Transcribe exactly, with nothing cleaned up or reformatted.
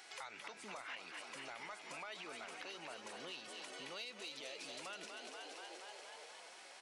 Antuk mahai namak mayo na ke manunui nueve ya iman.